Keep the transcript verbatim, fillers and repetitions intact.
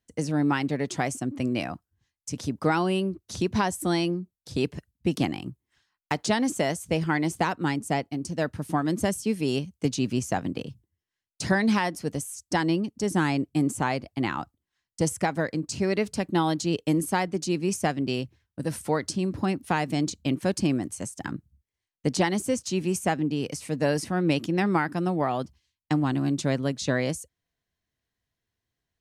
is a reminder to try something new, to keep growing, keep hustling, keep beginning. At Genesis, they harness that mindset into their performance S U V, the G V seventy. Turn heads with a stunning design inside and out. Discover intuitive technology inside the G V seventy with a fourteen point five inch infotainment system. The Genesis G V seventy is for those who are making their mark on the world and want to enjoy luxurious